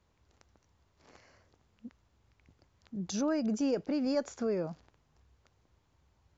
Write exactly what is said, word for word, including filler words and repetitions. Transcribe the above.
джой где приветствую